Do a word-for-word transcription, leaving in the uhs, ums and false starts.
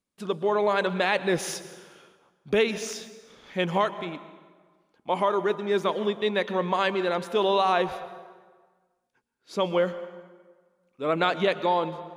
to the borderline of madness, bass and heartbeat. My heart arrhythmia is the only thing that can remind me that I'm still alive somewhere, that I'm not yet gone